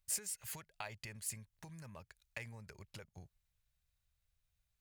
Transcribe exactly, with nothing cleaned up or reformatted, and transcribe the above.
ꯆꯤꯁ food ꯑꯥꯏꯇꯦꯝꯁꯤꯡ ꯄꯨꯝꯅꯃꯛ ꯑꯩꯉꯣꯟꯗ ꯎꯠꯂꯛꯎ꯫